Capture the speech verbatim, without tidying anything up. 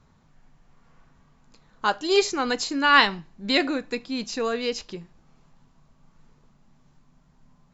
отлично начинаем бегают такие человечки